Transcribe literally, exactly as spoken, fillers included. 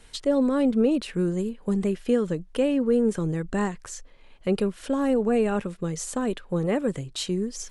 They'll mind me truly when they feel the gay wings on their backs and can fly away out of my sight whenever they choose.